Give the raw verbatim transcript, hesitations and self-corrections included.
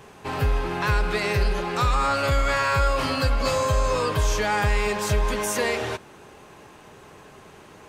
I've been all around the globe trying to protect